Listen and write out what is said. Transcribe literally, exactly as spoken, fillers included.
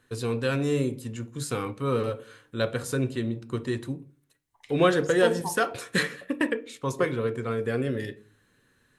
choisi en dernier et qui du coup c'est un peu euh, la personne qui est mise de côté et tout. Au moins j'ai pas eu à vivre C'est ça. ça. Je pense pas que j'aurais été dans les derniers, mais